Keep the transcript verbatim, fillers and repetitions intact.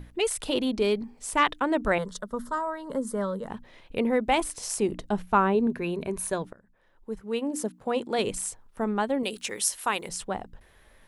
Miss Katydid sat on the branch of a flowering azalea in her best suit of fine green and silver, with wings of point lace from Mother Nature's finest web.